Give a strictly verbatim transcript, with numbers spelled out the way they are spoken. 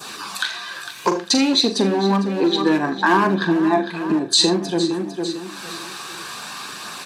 Op tiisdeitemoarn is der in aardige merk yn it sintrum.